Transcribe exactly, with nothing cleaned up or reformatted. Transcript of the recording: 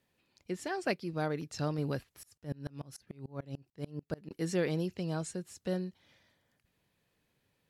It sounds like you've already told me what's been the most rewarding thing, but is there anything else that's been